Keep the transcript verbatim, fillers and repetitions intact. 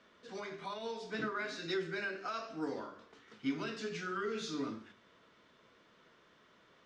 At this point, Paul's been arrested. There's been an uproar. He went to Jerusalem.